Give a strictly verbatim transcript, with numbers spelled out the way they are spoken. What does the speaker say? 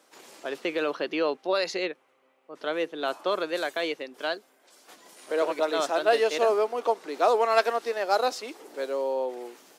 Parece que el objetivo puede ser otra vez la torre de la calle central. Pero contra Lisandra yo eso lo veo muy complicado. Bueno, ahora que no tiene garra sí, pero